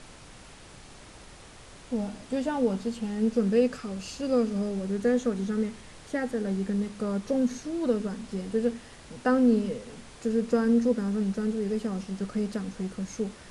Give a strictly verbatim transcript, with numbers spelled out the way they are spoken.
我就像我之前准备考试的时候，我就在手机上面下载了一个那个种树的软件，就是当你就是专注，比方说你专注一个小时，就可以长出一棵树。